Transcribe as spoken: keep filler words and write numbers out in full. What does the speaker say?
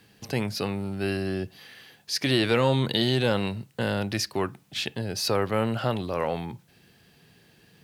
Allting som vi skriver om i den eh, Discord-servern handlar om